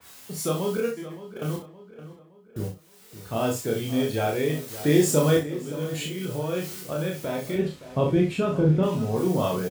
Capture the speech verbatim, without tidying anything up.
સમગ્ર સમગ્ર ખાસ કરીને જ્યારે તે સમય સંવેદનશીલ હોય અને પેકેજ અપેક્ષા કરતા મોડું આવે